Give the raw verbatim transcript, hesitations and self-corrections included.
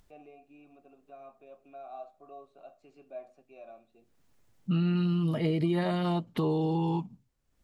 लें कि मतलब जहाँ पे अपना आस पड़ोस अच्छे से बैठ सके आराम से। हम्म एरिया तो